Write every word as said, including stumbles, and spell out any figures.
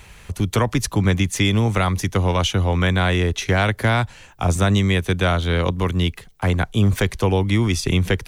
Tú tropickú medicínu v rámci toho vašeho mena je čiarka a za ním je teda, že odborník aj na infektológiu, vy ste infektológ.